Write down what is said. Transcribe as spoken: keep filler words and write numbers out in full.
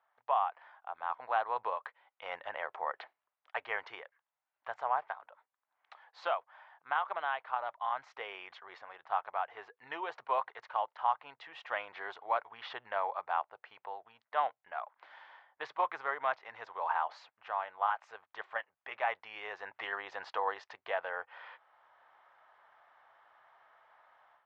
bought a Malcolm Gladwell book in an airport. I guarantee it. That's how I found him. So, Malcolm and I caught up on stage recently to talk about his newest book. It's called Talking to Strangers, What We Should Know About the People We Don't Know. This book is very much in his wheelhouse, drawing lots of different big ideas and theories and stories together